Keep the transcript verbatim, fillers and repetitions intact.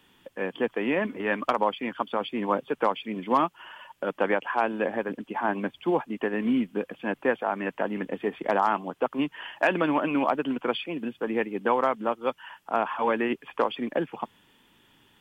ثلاثة أيام، أيام أربعة وعشرين خمسة وعشرين وستة وعشرين جوان. بطبيعة الحال هذا الامتحان مفتوح لتلاميذ السنة التاسعة من التعليم الأساسي العام والتقني، علما وأنه عدد المترشحين بالنسبة لهذه الدورة بلغ حوالي ستة وعشرين ألف وخمسمائة